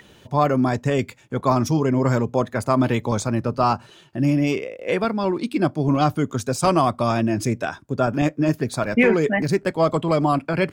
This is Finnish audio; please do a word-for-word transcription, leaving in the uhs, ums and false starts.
Pardon My Take, joka on suurin urheilupodcast Amerikoissa, niin, tota, niin, niin ei varmaan ollut ikinä puhunut F yksi sanaakaan ennen sitä, kun tämä Netflix-sarja tuli. Ja sitten kun alkoi tulemaan Red